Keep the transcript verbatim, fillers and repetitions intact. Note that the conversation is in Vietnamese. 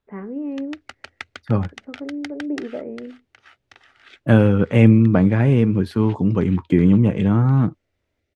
Tháng ấy em. Trời. Sao vẫn vẫn bị vậy? Ờ, em bạn gái em hồi xưa cũng bị một chuyện giống vậy đó.